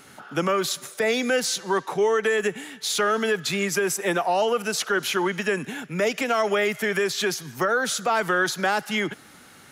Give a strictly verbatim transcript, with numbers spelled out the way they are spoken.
The most famous recorded sermon of Jesus in all of the scripture. We've been making our way through this just verse by verse. Matthew